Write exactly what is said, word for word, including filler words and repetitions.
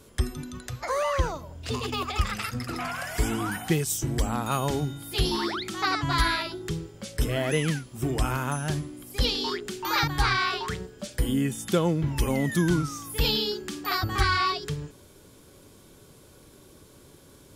Oi, pessoal. Sim, papai. Querem voar? Sim, papai. Estão prontos? Sim, papai.